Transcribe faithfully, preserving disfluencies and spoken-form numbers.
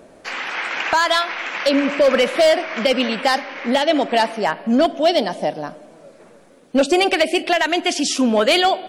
para empobrecer, debilitar la democracia. No pueden hacerla. Nos tienen que decir claramente si su modelo